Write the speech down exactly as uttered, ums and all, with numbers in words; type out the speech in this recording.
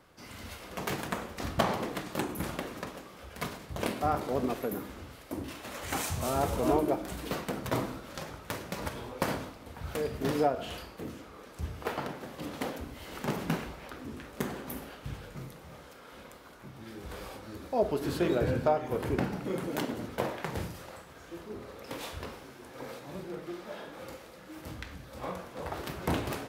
Tako, odmah predam. Tako, noga. E, izaći. Opusti se, igraj se, tako.